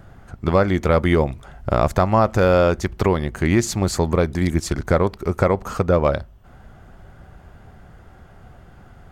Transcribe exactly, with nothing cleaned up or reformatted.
два литра объем. Автомат Tiptronic. Есть смысл брать двигатель? Корот... Коробка ходовая.